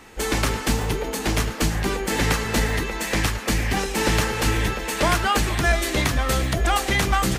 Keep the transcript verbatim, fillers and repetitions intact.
For those who play in ignorance, talking about